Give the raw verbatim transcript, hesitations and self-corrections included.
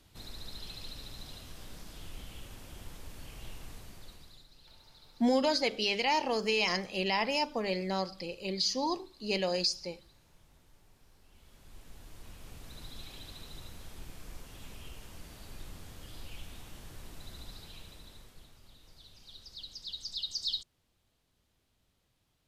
Muros de piedra rodean el área por el norte, el sur y el oeste.